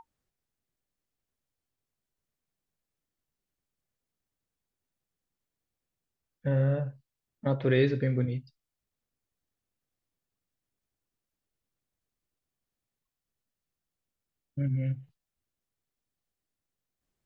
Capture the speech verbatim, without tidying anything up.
Ah, natureza, bem bonito. Uhum.